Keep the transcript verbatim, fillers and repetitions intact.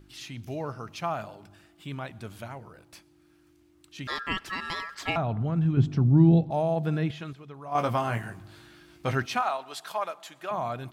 she bore her child, he might devour it. She child, one who is to rule all the nations with a rod of iron. But her child was caught up to God and